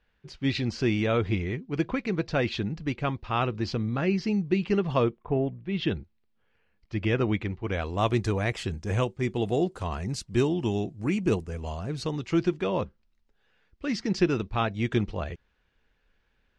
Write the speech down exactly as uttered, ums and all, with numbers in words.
It's Vision C E O here with a quick invitation to become part of this amazing beacon of hope called Vision. Together we can put our love into action to help people of all kinds build or rebuild their lives on the truth of God. Please consider the part you can play.